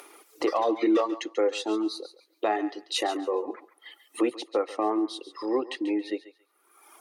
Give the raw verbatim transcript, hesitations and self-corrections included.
They all belong to Person's band Jambo, which performs roots music.